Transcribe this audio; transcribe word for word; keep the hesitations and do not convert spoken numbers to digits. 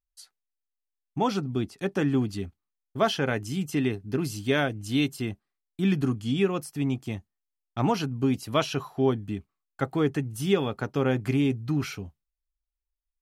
Может быть, это люди, ваши родители, друзья, дети или другие родственники. А может быть, ваше хобби, какое-то дело, которое греет душу.